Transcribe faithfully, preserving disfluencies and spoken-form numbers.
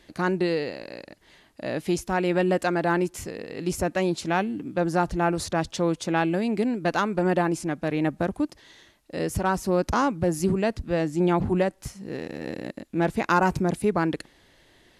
ካንድ ፌስታል የበለጠ መድኃኒት ሊሰጠኝ ይችላል በብዛት ላልወስዳቸው ይችላልኝ ግን በጣም በመድኃኒት ነበር የነበርኩት ስራ ስወጣ በዚህ ሁለት በዚህኛው ሁለት መርፌ አራት መርፌ ባንድ